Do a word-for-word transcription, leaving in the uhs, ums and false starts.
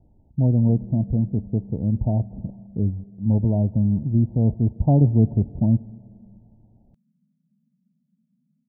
More Than Words campaign for Scripts for Impact is mobilizing resources, part of which is points